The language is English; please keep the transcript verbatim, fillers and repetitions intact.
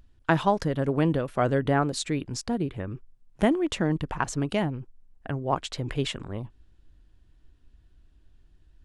I halted at a window farther down the street and studied him, then returned to pass him again and watched him patiently.